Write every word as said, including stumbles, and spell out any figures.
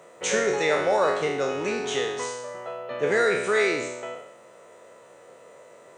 truth, they are more akin to leeches. The very phrase,